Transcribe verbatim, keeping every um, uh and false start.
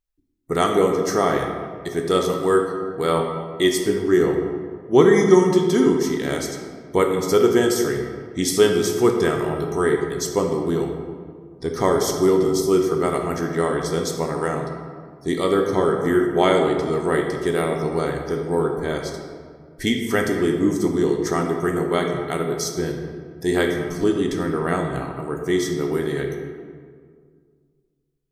But I'm going to try it. If it doesn't work, well, it's been real. What are you going to do? She asked. But instead of answering, he slammed his foot down on the brake and spun the wheel. The car squealed and slid for about a hundred yards, then spun around. The other car veered wildly to the right to get out of the way, then roared past. Pete frantically moved the wheel, trying to bring the wagon out of its spin. They had completely turned around now and were facing the way they had